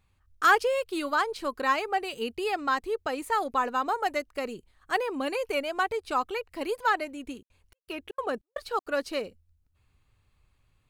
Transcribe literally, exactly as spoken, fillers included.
આજે એક યુવાન છોકરાએ મને એટીએમમાંથી પૈસા ઉપાડવામાં મદદ કરી અને મને તેને માટે ચોકલેટ ખરીદવાને દીધી. તે કેટલો મધુર છોકરો છે.